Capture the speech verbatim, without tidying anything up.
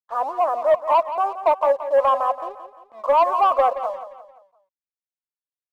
हामी हाम्रो एक्सन सफल सेवामाथि गर्व गर्छौं।